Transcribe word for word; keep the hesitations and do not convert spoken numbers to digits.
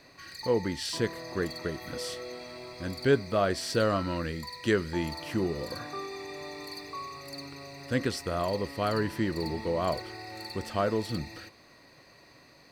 Oh, be sick, great greatness, and bid thy ceremony give thee cure. Thinkest thou the fiery fever will go out with titles and